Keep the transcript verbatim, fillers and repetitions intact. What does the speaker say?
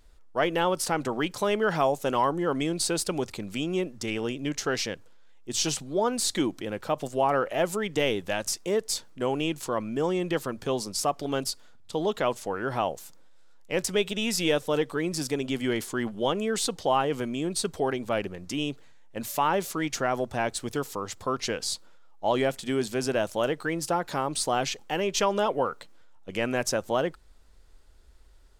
Right now, it's time to reclaim your health and arm your immune system with convenient daily nutrition. It's just one scoop in a cup of water every day. That's it. No need for a million different pills and supplements to look out for your health. And to make it easy, Athletic Greens is going to give you a free one-year supply of immune-supporting vitamin D and five free travel packs with your first purchase. All you have to do is visit athletic greens dot com slash N H L network. Again, that's athletic